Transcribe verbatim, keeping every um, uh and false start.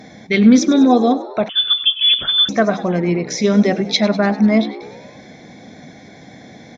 Del mismo modo, participó bajo la dirección de Richard Wagner